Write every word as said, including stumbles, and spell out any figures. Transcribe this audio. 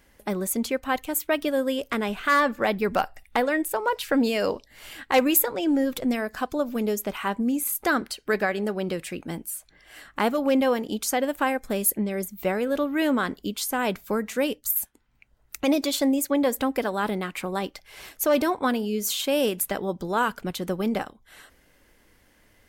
I listen to your podcast regularly, and I have read your book. I learned so much from you. I recently moved, and there are a couple of windows that have me stumped regarding the window treatments. I have a window on each side of the fireplace, and there is very little room on each side for drapes. In addition, these windows don't get a lot of natural light, so I don't want to use shades that will block much of the window.